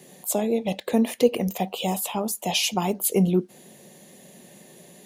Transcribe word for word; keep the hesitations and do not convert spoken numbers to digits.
Fahrzeuge wird künftig im Verkehrshaus der Schweiz in Luzern